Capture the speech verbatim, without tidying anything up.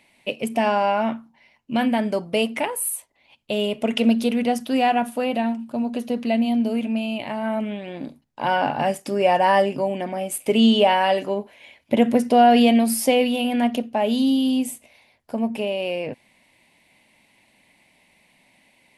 eh, estaba mandando becas eh, porque me quiero ir a estudiar afuera, como que estoy planeando irme a, mm, a, a estudiar algo, una maestría, algo, pero pues todavía no sé bien a qué país, como que